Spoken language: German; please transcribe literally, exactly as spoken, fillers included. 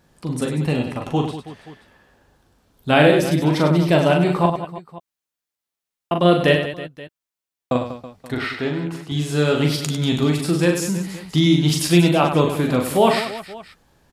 unser Internet kaputt. Leider ist die Botschaft nicht ganz angekommen, aber der gestimmt, diese Richtlinie durchzusetzen, die nicht zwingend Uploadfilter vorschreibt,